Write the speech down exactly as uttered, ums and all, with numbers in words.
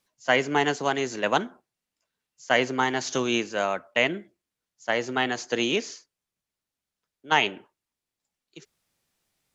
Size minus one is eleven. Size minus two is uh, ten. Size minus three is nine.